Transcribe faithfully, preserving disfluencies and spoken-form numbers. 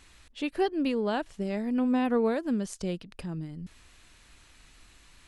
She couldn't be left there, no matter where the mistake had come in.